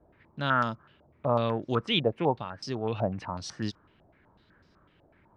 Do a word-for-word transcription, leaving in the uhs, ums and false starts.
那呃，我自己的做法是我很常思